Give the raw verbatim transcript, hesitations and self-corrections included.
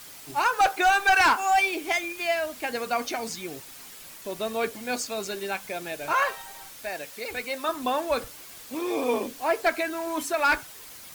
Ah, uma câmera! Oi, hello! Cadê? Vou dar um tchauzinho. Tô dando oi pros meus fãs ali na câmera. Ah! Pera, que? Peguei mamão aqui. Ai, tá caindo, sei lá.